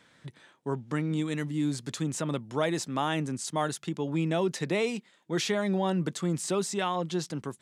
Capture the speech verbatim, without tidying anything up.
We're bringing you interviews between some of the brightest minds and smartest people we know. Today, we're sharing one between sociologist and professor